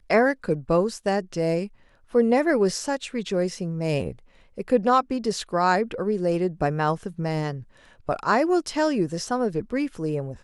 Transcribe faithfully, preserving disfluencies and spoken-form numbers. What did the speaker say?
Eric could boast that day, for never was such rejoicing made. It could not be described or related by mouth of man, but I will tell you the sum of it briefly and with